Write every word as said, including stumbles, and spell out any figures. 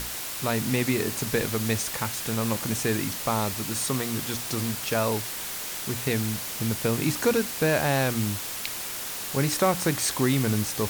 like maybe it's a bit of a miscast, and I'm not going to say that he's bad, but there's something that just doesn't gel with him in the film. He's good at the um when he starts like screaming and stuff.